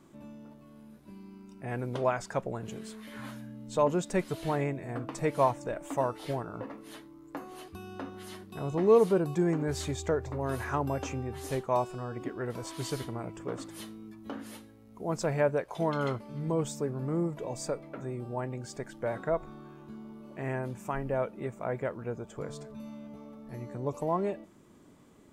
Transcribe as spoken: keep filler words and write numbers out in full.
and in the last couple inches. So I'll just take the plane and take off that far corner. Now with a little bit of doing this, you start to learn how much you need to take off in order to get rid of a specific amount of twist. Once I have that corner mostly removed, I'll set the winding sticks back up and find out if I got rid of the twist. And you can look along it